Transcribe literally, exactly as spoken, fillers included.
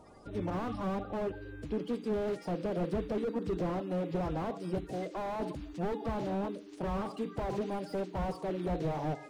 इमरान खान और तुर्की के सदर रजब तैयब अर्दोगान ने बयान दिए थे। आज वो कानून फ्रांस की पार्लियामेंट से पास कर लिया गया है।